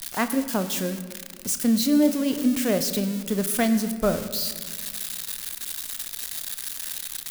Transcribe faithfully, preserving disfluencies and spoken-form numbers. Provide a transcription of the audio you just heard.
Agriculture is consumedly interesting to the friends of birds.